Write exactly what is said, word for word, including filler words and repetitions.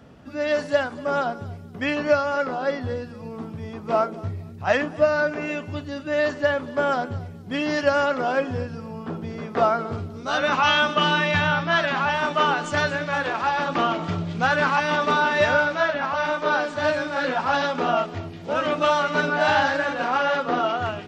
في زمان مرارا للظلم بعد حيفاني قد في زمان مرارا للظلم بعد مرحبا يا مرحبا سل مرحبا مرحبا يا مرحبا سل مرحبا قربان